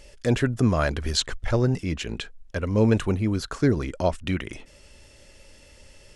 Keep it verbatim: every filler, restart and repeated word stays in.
entered the mind of his Capellan agent at a moment when he was clearly off duty.